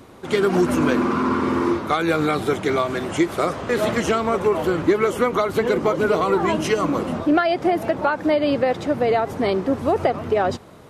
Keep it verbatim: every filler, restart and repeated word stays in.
Կերեմ ուծում են, կալյան նրանց զրկել ամեն ինչից, հա։ Եսիկը ժամագործեն, և լսում եմ գալիս են կրպակները հանելու ինչի համար։ Հիմա եթե այս կրպակները ի վերջո վերացնեն, դուք որտեղ պիտի